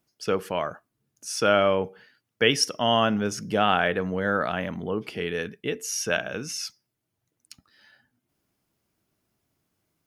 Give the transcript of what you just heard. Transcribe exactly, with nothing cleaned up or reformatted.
so far. So based on this guide and where I am located, it says